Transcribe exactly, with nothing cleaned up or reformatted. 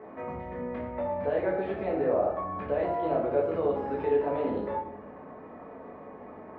大学受験では大好きな部活動を続けるために